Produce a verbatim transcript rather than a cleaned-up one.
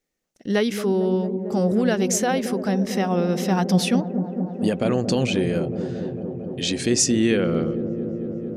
Là, il faut, quand on roule avec ça, il faut quand même faire, euh, faire attention. Il n'y a pas longtemps, j'ai, euh, j'ai fait essayer... Euh